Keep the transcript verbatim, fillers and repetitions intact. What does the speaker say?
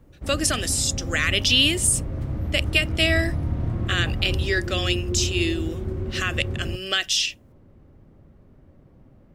Focus on the strategies that get there, um, and you're going to have a much